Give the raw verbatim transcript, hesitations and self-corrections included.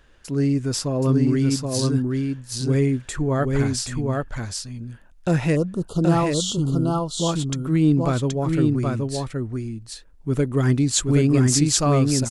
The solemn Lee, reeds, the solemn reeds wave to our wave passing. To our passing. Ahead, the canal, Ahead, the canal washed green by the water weeds, by the water weeds, with a grindy swing and seesaw.